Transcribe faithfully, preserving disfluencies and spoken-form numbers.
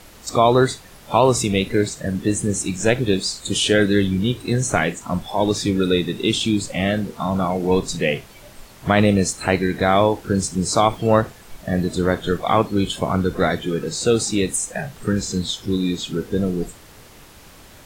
scholars, policymakers, and business executives to share their unique insights on policy-related issues and on our world today. My name is Tiger Gao, Princeton sophomore, and the Director of Outreach for Undergraduate Associates at Princeton's Julius Rabinowitz